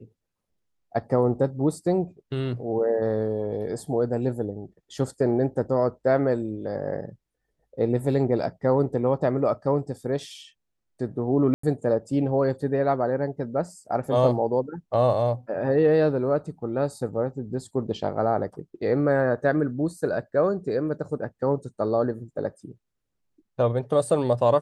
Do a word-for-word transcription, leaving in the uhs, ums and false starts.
اكونتات بوستنج، امم. واسمه ايه ده ليفلنج. شفت ان انت تقعد تعمل ليفلنج الاكونت، اللي هو تعمله اكونت فريش، تديهوله ليفل ثلاثين، هو يبتدي يلعب عليه رانكد. بس عارف انت اه الموضوع ده. اه اه. هي هي دلوقتي كلها سيرفرات الديسكورد شغاله على كده، يا اما تعمل بوست الاكونت، يا اما تاخد اكونت تطلعه ليفل ثلاثين. طب انت مثلا ما تعرفش